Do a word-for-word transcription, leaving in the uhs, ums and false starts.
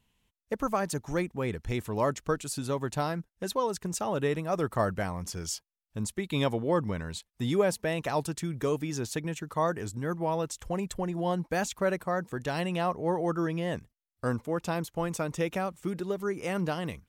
It provides a great way to pay for large purchases over time, as well as consolidating other card balances. And speaking of award winners, the U S Bank Altitude Go Visa Signature Card is NerdWallet's twenty twenty-one Best Credit Card for dining out or ordering in. Earn four times points on takeout, food delivery, and dining.